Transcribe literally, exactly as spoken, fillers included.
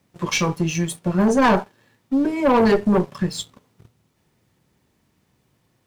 pour chanter juste par hasard, mais honnêtement presque.